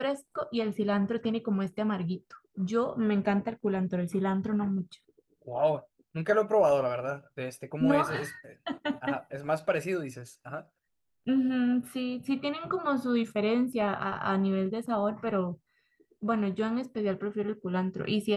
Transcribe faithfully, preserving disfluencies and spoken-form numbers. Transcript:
fresco y el cilantro tiene como este amarguito. Yo me encanta el culantro, el cilantro no mucho. Wow, nunca lo he probado, la verdad. De este, ¿cómo No. es? Es, eh, ajá, es más parecido, dices. Ajá. Ujú, sí, sí tienen como su diferencia a, a nivel de sabor, pero bueno, yo en especial prefiero el culantro. Y si